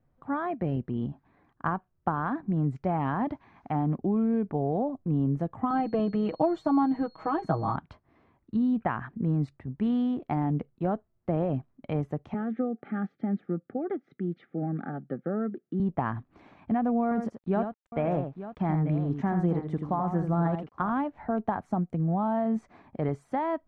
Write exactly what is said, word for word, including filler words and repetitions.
crybaby. 아빠 means dad, and 울보 means a crybaby or someone who cries a lot. 이다 means to be, and 였대 is the casual past tense reported speech form of the verb 이다. In other words, 였대 can be translated to clauses like I've heard that something was, it is said